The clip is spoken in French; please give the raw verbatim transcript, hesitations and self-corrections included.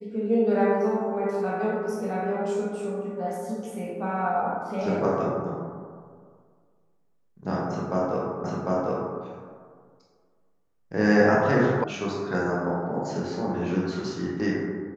Quelques l'une de la maison pour mettre la viande parce que la viande chaude sur du plastique, c'est pas C'est très, pas top. euh, Non, c'est pas top. C'est pas top. Et après, il faut une chose très importante, ce sont les jeux de société.